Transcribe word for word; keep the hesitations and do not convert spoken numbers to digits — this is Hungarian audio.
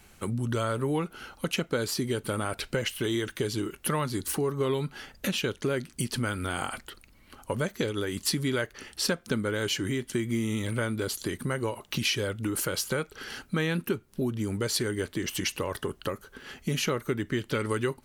Budáról a Csepel-szigeten át Pestre érkező tranzitforgalom esetleg itt menne át. A vekerlei civilek szeptember első hétvégén rendezték meg a Kiserdő-fesztet, melyen több pódium beszélgetést is tartottak. Én Sarkadi Péter vagyok,